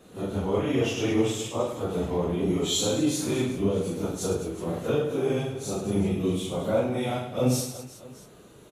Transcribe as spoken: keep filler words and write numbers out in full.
Категорії, ще є підкатегорії, є солісти, дуети, терцети, квартети, за тим йдуть вокальні